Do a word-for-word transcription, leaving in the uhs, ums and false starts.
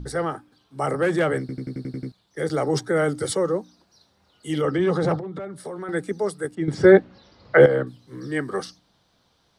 que se llama Marbella Aventura, que es la búsqueda del tesoro, y los niños que se apuntan forman equipos de quince eh, miembros.